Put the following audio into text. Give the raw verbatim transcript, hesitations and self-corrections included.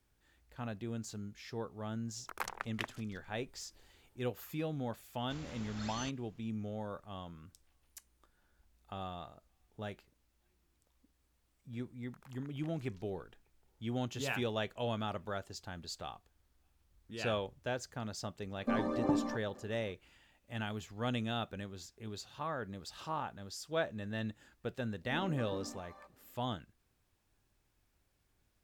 kind of doing some short runs in between your hikes, it'll feel more fun, and your mind will be more um, uh, like you you you you won't get bored. You won't just yeah. feel like, oh, I'm out of breath. It's time to stop. Yeah. So that's kind of something. Like I did this trail today, and I was running up, and it was it was hard, and it was hot, and I was sweating, and then but then the downhill is like fun.